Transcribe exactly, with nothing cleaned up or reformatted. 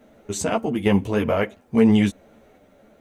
The sample began playback when using